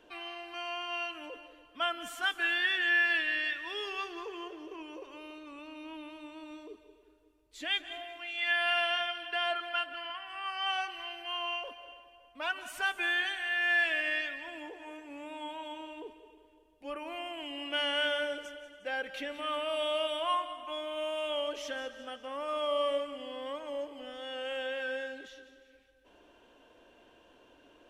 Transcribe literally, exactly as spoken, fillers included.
منصب او چه گویم در مقام منصب او برون از در که ما باشد مقامش.